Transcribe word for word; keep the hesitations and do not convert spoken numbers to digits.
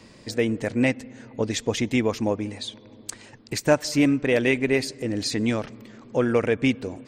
de Internet o dispositivos móviles. Estad siempre alegres en el Señor. Os lo repito,